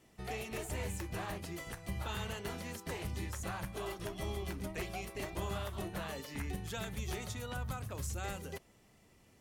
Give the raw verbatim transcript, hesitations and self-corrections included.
Tem necessidade para não desperdiçar. Todo mundo tem que ter boa vontade. Já vi gente lavar calçada